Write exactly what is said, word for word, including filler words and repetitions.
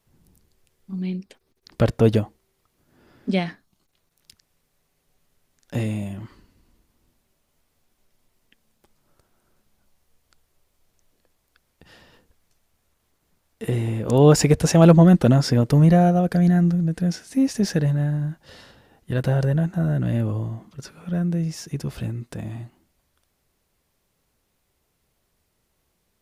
Momento. Parto yo. Ya. Eh, eh, oh, sé que esto se llama los momentos, ¿no? Si tu mirada va caminando, sí, estoy serena. Y la tarde no es nada nuevo. Los ojos grandes y tu frente.